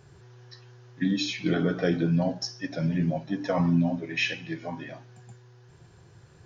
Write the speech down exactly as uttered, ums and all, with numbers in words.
L'issue de la bataille de Nantes est un élément déterminant de l'échec des Vendéens.